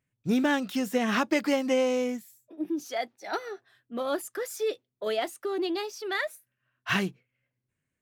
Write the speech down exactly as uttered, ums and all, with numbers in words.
にまんきゅうせんはっぴゃくえんです。社長、もう少しお安くお願いします。はい。